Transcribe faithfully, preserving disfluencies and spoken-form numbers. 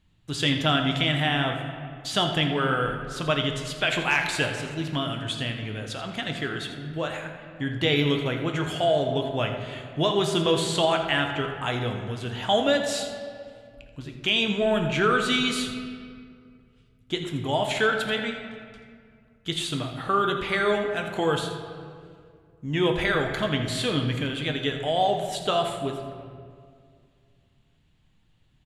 At the same time, you can't have something where somebody gets special access, at least my understanding of that. So I'm kind of curious what your day looked like, what your haul looked like. What was the most sought after item? Was it helmets? Was it game-worn jerseys? Getting some golf shirts, maybe? Get you some herd apparel, and of course, new apparel coming soon, because you got to get all the stuff with